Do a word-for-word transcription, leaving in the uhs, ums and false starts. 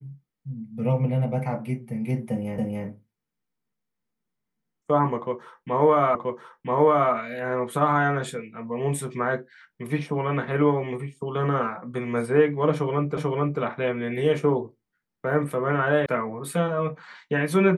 برغم ان انا بتعب جدا جدا يعني. فاهمك أهو. ما هو ما هو يعني بصراحة، يعني عشان أبقى منصف معاك، مفيش شغلانة حلوة ومفيش شغلانة بالمزاج ولا شغلانة شغلانة الأحلام، لأن هي شغل، فاهم؟ فبان عليا تعب. بس أنا- يعني سنة